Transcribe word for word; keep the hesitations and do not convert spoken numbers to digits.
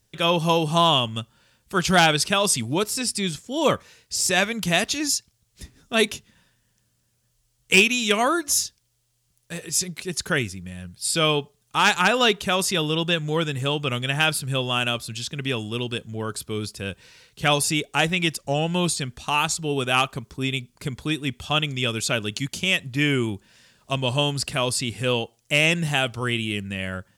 like, oh ho hum for Travis Kelce. What's this dude's floor? Seven catches? Like eighty yards? It's, it's crazy, man. So I, I like Kelce a little bit more than Hill, but I'm going to have some Hill lineups. I'm just going to be a little bit more exposed to Kelce. I think it's almost impossible without completing completely punting the other side. Like, you can't do a Mahomes, Kelce, Hill, and have Brady in there